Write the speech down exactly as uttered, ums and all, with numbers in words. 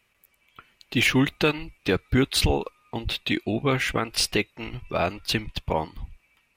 Die Schultern, der Bürzel und die Oberschwanzdecken waren zimtbraun.